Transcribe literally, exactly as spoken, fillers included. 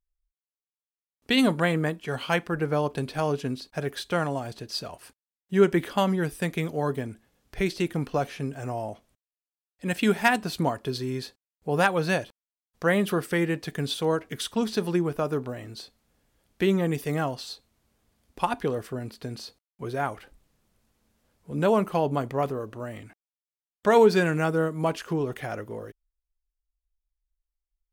Being a brain meant your hyper-developed intelligence had externalized itself. You had become your thinking organ, pasty complexion and all. And if you had the smart disease, well, that was it. Brains were fated to consort exclusively with other brains. Being anything else, popular for instance, was out. Well, no one called my brother a brain. Bro is in another, much cooler category.